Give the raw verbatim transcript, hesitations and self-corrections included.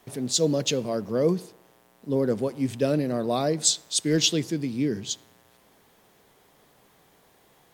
and so much of our growth, Lord, of what you've done in our lives spiritually through the years.